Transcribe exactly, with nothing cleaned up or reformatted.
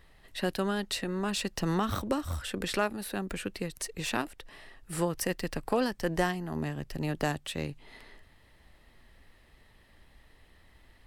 שאת אומרת שמה שתמך בך, שבשלב מסוים פשוט ישבת והוצאת את הכל, את עדיין אומרת, אני יודעת ש...